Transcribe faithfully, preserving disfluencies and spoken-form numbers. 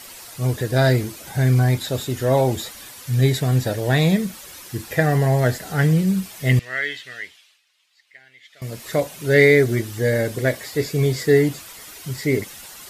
Well, today, homemade sausage rolls, and these ones are lamb with caramelised onion and rosemary. It's garnished on the top there with uh, black sesame seeds. You see it